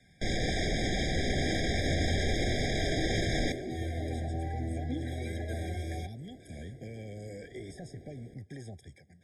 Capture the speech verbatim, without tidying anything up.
Et ça, c'est pas une plaisanterie quand même.